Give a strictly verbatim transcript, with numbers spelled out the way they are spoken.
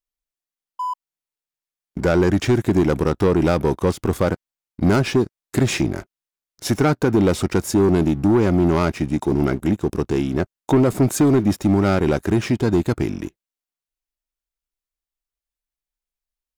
Dalle ricerche dei laboratori Labo Cosprofar nasce Crescina. Si tratta dell'associazione di due amminoacidi con una glicoproteina con la funzione di stimolare la crescita dei capelli.